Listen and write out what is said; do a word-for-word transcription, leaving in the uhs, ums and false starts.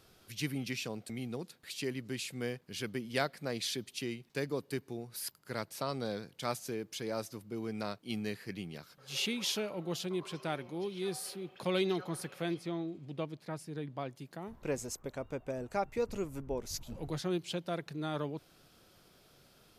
w dziewięćdziesiąt minut. Chcielibyśmy, żeby jak najszybciej tego typu skracane czasy przejazdów były na innych liniach. Dzisiejsze ogłoszenie przetargu jest kolejną konsekwencją budowy trasy Rail Baltica. Prezes P K P P L K Piotr Wyborski. Ogłaszamy przetarg na robotę